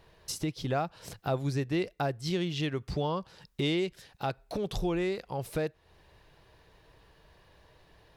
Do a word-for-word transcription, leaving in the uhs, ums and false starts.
qu'il a à vous aider à diriger le point et à contrôler en fait